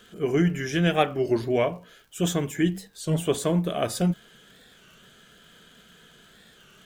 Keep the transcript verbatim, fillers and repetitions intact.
Rue du Général Bourgeois, soixante-huit, cent soixante à Saint-Étienne